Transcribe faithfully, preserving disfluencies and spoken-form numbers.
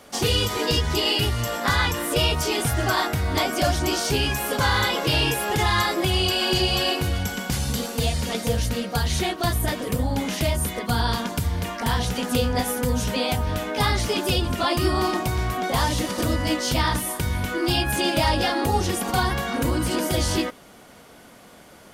Щитники Отечества, надежный щит своей страны. И нет надежней вашего содружества. Каждый день на службе, каждый день в бою, даже в трудный час, не теряя мужества, грудью защищать.